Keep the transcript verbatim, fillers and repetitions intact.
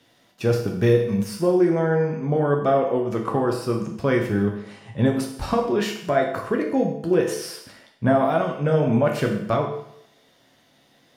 just a bit and slowly learn more about over the course of the playthrough, and it was published by Critical Bliss. Now, I don't know much about